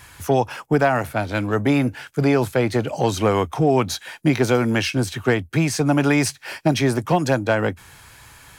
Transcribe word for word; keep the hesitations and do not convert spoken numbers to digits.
For with Arafat and Rabin for the ill-fated Oslo Accords. Mika's own mission is to create peace in the Middle East, and she is the content director